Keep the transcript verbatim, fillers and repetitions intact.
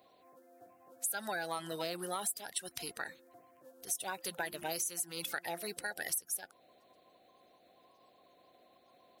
Somewhere along the way, we lost touch with paper, distracted by devices made for every purpose except